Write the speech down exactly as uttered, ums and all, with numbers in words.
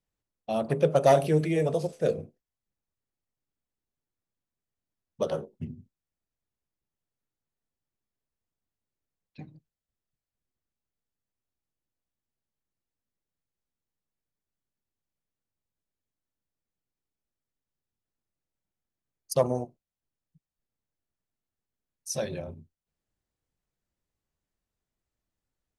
आ, कितने प्रकार की होती है बता सकते हो? बताओ। समूह। सही जवाब।